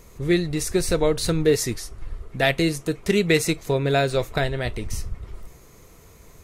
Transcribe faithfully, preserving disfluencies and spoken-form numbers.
we'll discuss about some basics, that is the three basic formulas of kinematics.